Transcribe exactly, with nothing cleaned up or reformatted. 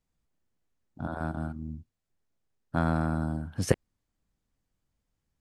à, à,